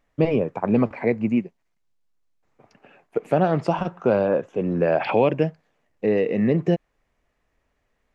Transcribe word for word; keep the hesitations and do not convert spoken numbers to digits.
تعلمك حاجات جديده. ف- فانا انصحك آه، في الحوار ده، آه، ان انت